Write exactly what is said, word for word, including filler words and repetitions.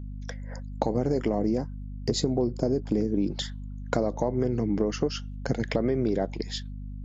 Cobert de glòria, és envoltat de pelegrins, cada cop més nombrosos, que reclamen miracles.